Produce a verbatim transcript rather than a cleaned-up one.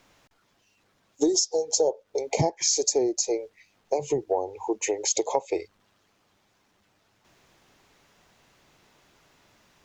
This ends up incapacitating everyone who drinks the coffee.